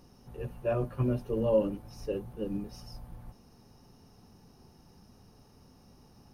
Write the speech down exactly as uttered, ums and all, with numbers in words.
"If thou comest alone," said the Miss